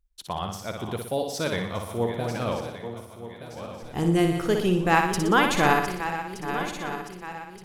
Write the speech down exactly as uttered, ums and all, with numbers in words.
Response at the default setting of four point oh. And then clicking back to My Track.